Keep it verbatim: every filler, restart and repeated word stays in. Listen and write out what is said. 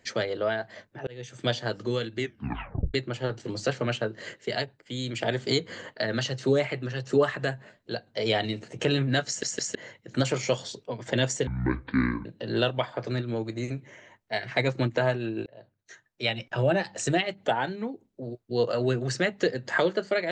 شوية، اللي هو محتاج أشوف مشهد جوّه البيت بيت، مشهد في المستشفى، مشهد في أك في مش عارف إيه، آآ مشهد في واحد، مشهد في واحدة، لأ، يعني أنت بتتكلّم نفس اتناشر شخص في نفس المكان، الأربع حيطان الموجودين، آآ حاجة في منتهى ال يعني هو أنا سمعت عنّه و و وسمعت ت حاولت أتفرّج عليه